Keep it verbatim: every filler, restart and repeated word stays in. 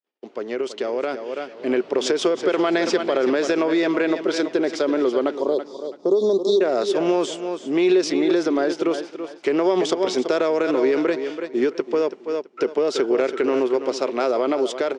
Compañeros que ahora en el proceso de permanencia para el mes de noviembre no presenten examen, los van a correr. Pero es mentira, somos miles y miles de maestros que no vamos a presentar ahora en noviembre y yo te puedo, te puedo asegurar que no nos va a pasar nada. Van a buscar